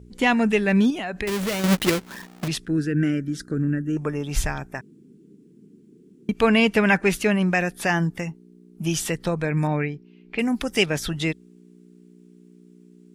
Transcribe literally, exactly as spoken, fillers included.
Mettiamo della mia, per esempio, rispose Mavis con una debole risata. Mi ponete una questione imbarazzante, disse Tobermory, che non poteva suggerire